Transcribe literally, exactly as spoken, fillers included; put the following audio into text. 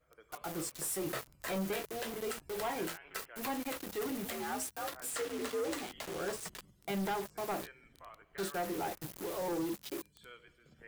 others to see, and that will lead the way. You won't have to do anything else. They'll see you doing that for us, and they'll follow, because they'll be like, whoa,